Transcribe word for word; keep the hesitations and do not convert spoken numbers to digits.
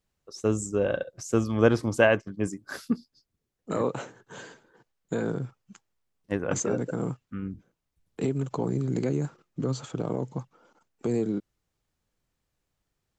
استاذ استاذ مدرس مساعد في الفيزياء. أو آه، اسال كده. أسألك أنا. امم إيه من القوانين اللي جاية بيوصف العلاقة بين